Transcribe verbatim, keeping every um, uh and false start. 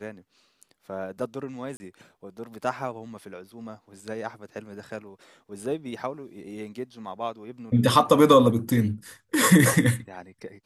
جانب. فده الدور الموازي والدور بتاعها وهم في العزومة، وازاي احمد حلمي دخل وازاي بيحاولوا ي- ينجدجوا مع بعض ويبنوا انت ال... حاطه بيضه ولا بالطين؟ يعني ك...